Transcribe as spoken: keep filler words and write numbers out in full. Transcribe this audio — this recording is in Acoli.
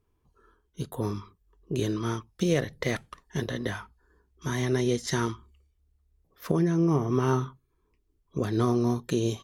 i kom gin ma pire tek adada ma en aye cam. Pwony angö ma wanongo kï